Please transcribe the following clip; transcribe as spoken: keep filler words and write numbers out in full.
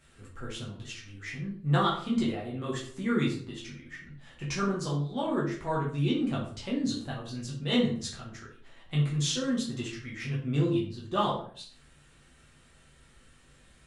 of personal distribution, not hinted at in most theories of distribution, determines a large part of the income of tens of thousands of men in this country, and concerns the distribution of millions of dollars.